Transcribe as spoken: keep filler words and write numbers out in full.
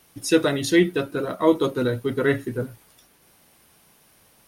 Seda nii sõitjatele, autodele kui ka rehvidele.